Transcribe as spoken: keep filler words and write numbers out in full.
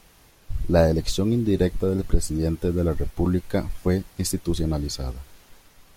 La elección indirecta del Presidente de la República fue institucionalizada.